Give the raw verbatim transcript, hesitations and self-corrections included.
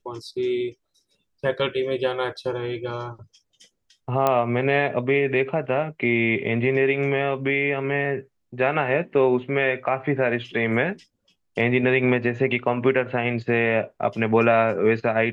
कौन सी फैकल्टी में जाना अच्छा रहेगा। हाँ, मैंने अभी देखा था कि इंजीनियरिंग में अभी हमें जाना है तो उसमें काफ़ी सारी स्ट्रीम है। इंजीनियरिंग में जैसे कि कंप्यूटर साइंस है, आपने बोला वैसा